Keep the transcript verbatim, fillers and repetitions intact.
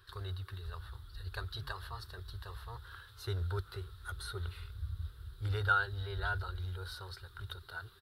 qu'on éduque les enfants. C'est-à-dire qu'un petit enfant, c'est un petit enfant, c'est une beauté absolue. Il est, dans, il est là dans l'innocence la plus totale.